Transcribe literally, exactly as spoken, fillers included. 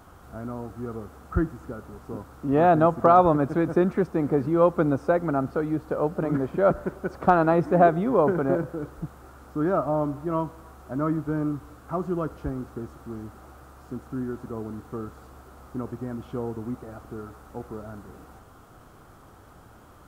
I know you have a crazy schedule, so yeah, no problem. It's it's interesting because you open the segment. I'm so used to opening the show. It's kind of nice to have you open it. So yeah, um, you know, I know you've been. How's your life changed basically since three years ago when you first, you know, began the show the week after Oprah ended?